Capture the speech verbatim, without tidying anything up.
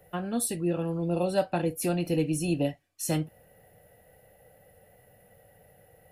L'anno seguirono numerose apparizioni televisive, sempre